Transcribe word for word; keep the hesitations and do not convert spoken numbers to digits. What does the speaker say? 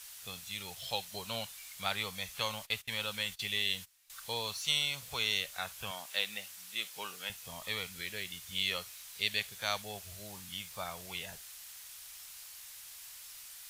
don jiro hogbo no Mario metono etimelo menchile o sin hwe aton ene di kolo meton ewe nwedo iditi yo ebe kakabo hu liva we at